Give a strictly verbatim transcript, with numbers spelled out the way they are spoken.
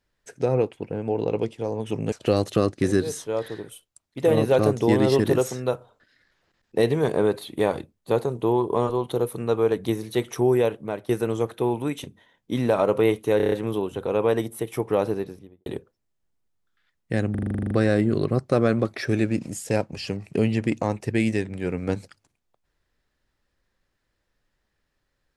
tık daha rahat olur. Hem orada araba kiralamak zorunda. Rahat rahat Evet, evet, gezeriz. rahat oluruz. Bir de hani Rahat zaten rahat Doğu yer Anadolu içeriz. tarafında ne değil mi? Evet ya, zaten Doğu Anadolu tarafında böyle gezilecek çoğu yer merkezden uzakta olduğu için illa arabaya ihtiyacımız olacak. Arabayla gitsek çok rahat ederiz gibi geliyor. Yani bu bayağı iyi olur. Hatta ben bak şöyle bir liste yapmışım. Önce bir Antep'e gidelim diyorum ben.